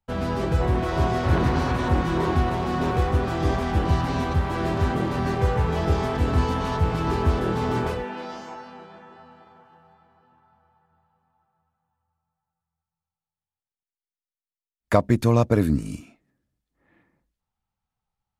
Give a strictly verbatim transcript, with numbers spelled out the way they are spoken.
Kapitola první.